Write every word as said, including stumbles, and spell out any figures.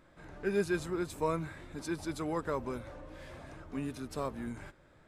It is, it's, it's fun. It's, it's, it's a workout, but when you get to the top, you